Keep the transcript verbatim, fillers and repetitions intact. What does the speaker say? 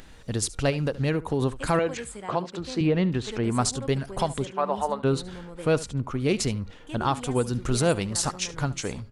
It is plain that miracles of courage, constancy and industry must have been accomplished by the Hollanders, first in creating and afterwards in preserving such a country.